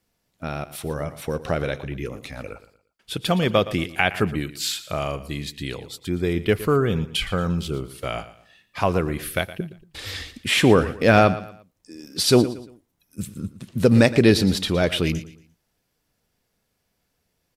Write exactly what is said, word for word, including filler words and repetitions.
uh, for a, for a private equity deal in Canada. So tell me about the attributes of these deals. Do they differ in terms of uh, how they're effected? Sure. Uh, so the mechanisms to actually